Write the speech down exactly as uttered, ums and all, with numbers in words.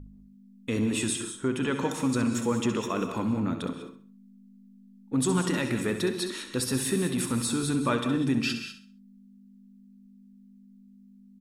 Ähnliches hörte der Koch von seinem Freund jedoch alle paar Monate. Und so hatte er gewettet, dass der Finne die Französin bald in den Wind